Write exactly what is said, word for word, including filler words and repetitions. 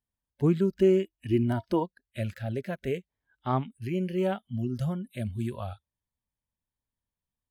ᱯᱳᱭᱞᱳᱛᱮ, ᱨᱤᱱᱟᱜᱛᱚᱠ ᱮᱞᱠᱷᱟ ᱞᱮᱠᱟᱛᱮ ᱟᱢ ᱨᱤᱱ ᱨᱮᱭᱟᱜ ᱢᱩᱞᱫᱷᱚᱱ ᱮᱢ ᱦᱩᱭᱩᱜᱼᱟ ᱾